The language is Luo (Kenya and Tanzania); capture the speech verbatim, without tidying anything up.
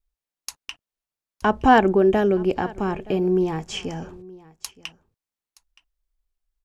Apar go ndalo gi apar en mia achiel.